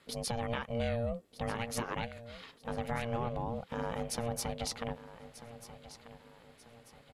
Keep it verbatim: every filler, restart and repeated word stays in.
So they're not new, they're not exotic, uh, they're very normal, uh, and some would say just kind of, and some would say just kind of